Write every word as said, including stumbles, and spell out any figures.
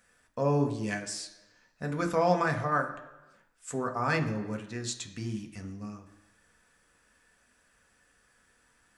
Oh, yes, and with all my heart, for I know what it is to be in love.